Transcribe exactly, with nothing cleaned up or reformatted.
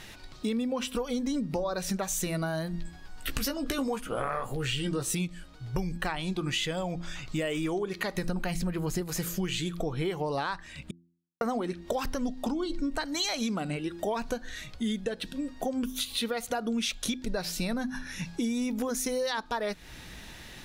e me mostrou indo embora, assim, da cena. Tipo, você não tem um monstro ah, rugindo assim, bum, caindo no chão, e aí ou ele cai, tentando cair em cima de você, você fugir, correr, rolar. E... não, ele corta no cru e não tá nem aí, mano. Ele corta e dá tipo como se tivesse dado um skip da cena e você aparece